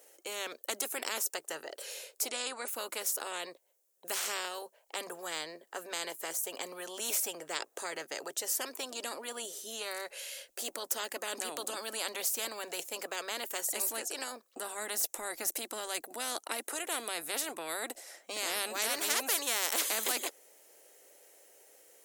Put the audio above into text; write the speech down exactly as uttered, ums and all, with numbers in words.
um, a different aspect of it. Today we're focused on the how and when of manifesting and releasing that part of it, which is something you don't really hear people talk about. No. People don't really understand when they think about manifesting. It's like, you know, the hardest part, because people are like, well, I put it on my vision board. Yeah, and why didn't happen yet? And like,